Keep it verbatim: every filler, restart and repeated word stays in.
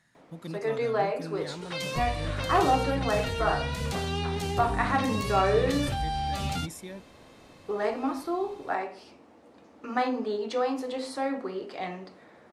So we're gonna do legs, which, you know, I love doing legs, but fuck, I have no leg muscle. Like, my knee joints are just so weak, and